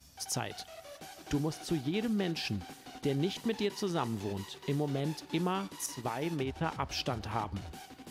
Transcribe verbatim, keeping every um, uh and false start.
Zeit. Du musst zu jedem Menschen, der nicht mit dir zusammen wohnt, im Moment immer zwei Meter Abstand haben.